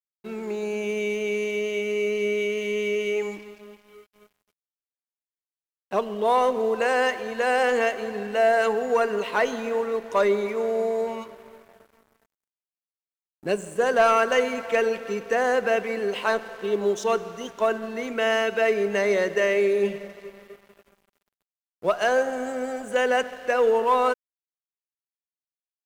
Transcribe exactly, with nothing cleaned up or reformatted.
الله لا إله إلا هو الحي القيوم نزل عليك الكتاب بالحق مصدقا لما بين يديه وأنزل التوراة